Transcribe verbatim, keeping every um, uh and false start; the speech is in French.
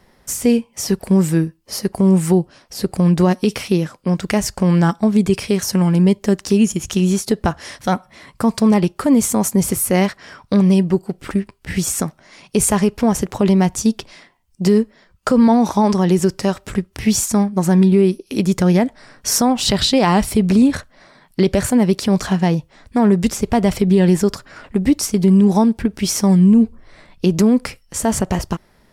sait ce qu'on veut, ce qu'on vaut, ce qu'on doit écrire, ou en tout cas ce qu'on a envie d'écrire selon les méthodes qui existent, qui n'existent pas. Enfin, quand on a les connaissances nécessaires, on est beaucoup plus puissant. Et ça répond à cette problématique de comment rendre les auteurs plus puissants dans un milieu éditorial sans chercher à affaiblir les personnes avec qui on travaille. Non, le but c'est pas d'affaiblir les autres. Le but c'est de nous rendre plus puissants, nous. Et donc, ça, ça passe pas.